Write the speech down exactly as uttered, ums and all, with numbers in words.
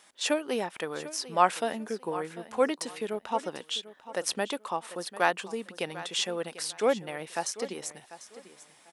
Shortly afterwards, Marfa and Grigori reported to Fyodor Pavlovich that Smerdyakoff was gradually beginning to show an extraordinary fastidiousness.